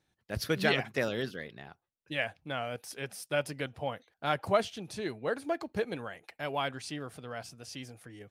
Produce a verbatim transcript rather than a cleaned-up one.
That's what Jonathan yeah. Taylor is right now. Yeah, no, it's it's that's a good point. Uh, question two: where does Michael Pittman rank at wide receiver for the rest of the season for you?